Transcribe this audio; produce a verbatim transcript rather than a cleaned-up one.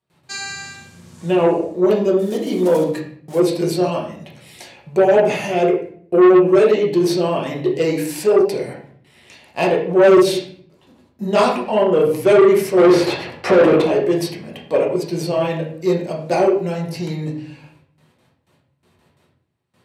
Now, when the Mini Moog was designed, Bob had already designed a filter, and it was not on the very first prototype instrument, but it was designed in about nineteen